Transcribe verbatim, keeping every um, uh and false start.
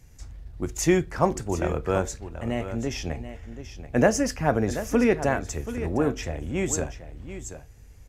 with two comfortable two lower berths comfortable lower and, air conditioning. and air conditioning. And as this cabin is fully adapted for the wheelchair user,